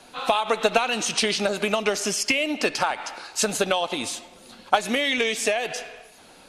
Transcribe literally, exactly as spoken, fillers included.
fabric that that institution has been under sustained attack since the noughties. As Mary Lou said,